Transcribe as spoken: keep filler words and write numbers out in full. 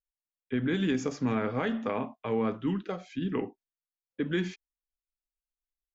Eble li estas malrajta aŭ adulta filo. Eble